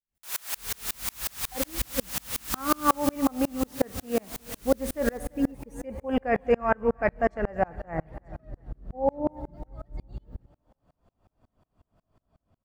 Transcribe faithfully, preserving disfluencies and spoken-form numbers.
हाँ हाँ वो मेरी मम्मी यूज़ करती है, वो जिससे रस्सी इससे पुल करते हैं और वो कटता चला जाता है।